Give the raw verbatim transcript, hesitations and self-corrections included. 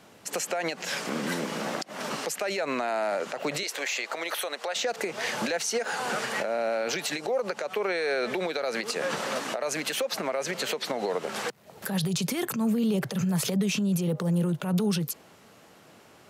Это станет постоянно такой действующей коммуникационной площадкой для всех э, жителей города, которые думают о развитии. О развитии собственном, о развитии собственного города. Каждый четверг новый лектор. На следующей неделе планируют продолжить.